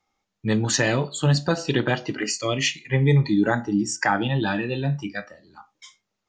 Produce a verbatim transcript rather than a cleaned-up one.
Nel museo sono esposti reperti preistorici rinvenuti durante gli scavi nell'area dell'antica tella.